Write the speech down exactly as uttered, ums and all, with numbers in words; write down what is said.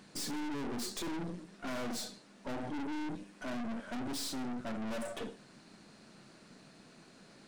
Celia was still as Ogilvy and Henderson had left it.